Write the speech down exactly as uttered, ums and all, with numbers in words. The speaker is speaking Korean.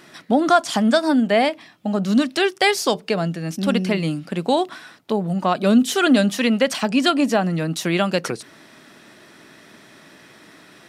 뭔가 잔잔한데 뭔가 눈을 뜰 뗄 수 없게 만드는 스토리텔링 음. 그리고 또 뭔가 연출은 연출인데 자기적이지 않은 연출 이런 게 그렇죠.